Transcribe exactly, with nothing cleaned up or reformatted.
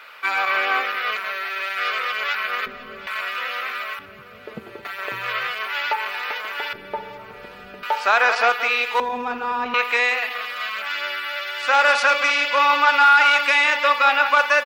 सरस्वती को मनाई के सरस्वती को मनाई के तो गणपति